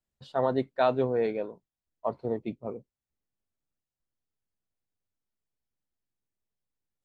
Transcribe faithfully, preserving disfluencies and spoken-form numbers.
সামাজিক কাজও হয়ে গেল অর্থনৈতিক ভাবে।